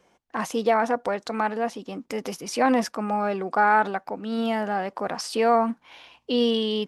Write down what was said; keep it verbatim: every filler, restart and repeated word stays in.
Así ya vas a poder tomar las siguientes decisiones, como el lugar, la comida, la decoración. Y